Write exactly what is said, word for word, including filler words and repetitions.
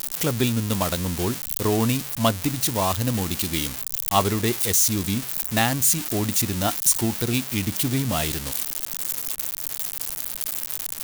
ക്ലബിൽ നിന്ന് മടങ്ങുമ്പോൾ റോണി മദ്യപിച്ച് വാഹനമോടിക്കുകയും അവരുടെ എസ് യു വി നാൻസി ഓടിച്ചിരുന്ന സ്കൂട്ടറിൽ ഇടിക്കുകയുമായിരുന്നു.